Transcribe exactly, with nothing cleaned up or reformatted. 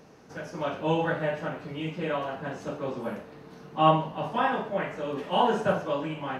It's got so much overhead, trying to communicate, all that kind of stuff goes away. Um, a final point, so all this stuff's about lean mind.